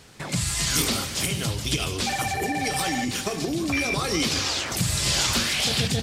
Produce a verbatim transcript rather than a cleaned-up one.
Kena dia, amunya hai, amunya mai.